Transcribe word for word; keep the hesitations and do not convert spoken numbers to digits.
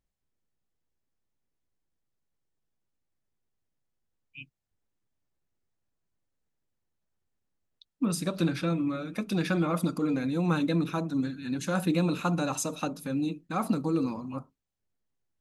بس كابتن هشام كابتن هشام يعرفنا كلنا، يعني يوم ما هيجامل حد م- يعني مش عارف يجامل حد على حساب حد، فاهمني؟ يعرفنا كلنا والله.